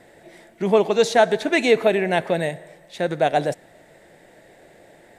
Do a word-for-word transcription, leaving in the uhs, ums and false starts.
روح القدس شاید به تو بگه یه کاری رو نکنه، شاید به بغل دست